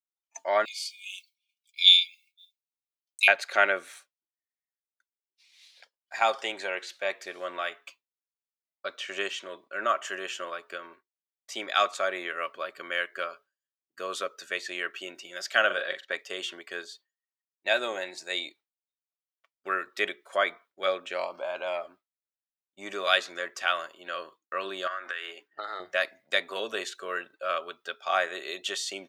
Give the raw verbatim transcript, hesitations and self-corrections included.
honestly, that's kind of how things are expected when like a traditional or not traditional like um team outside of Europe like America goes up to face a European team. That's kind of an expectation because Netherlands they were did a quite well job at um utilizing their talent. You know, early on they uh-huh. that that goal they scored uh, with Depay, it, it just seemed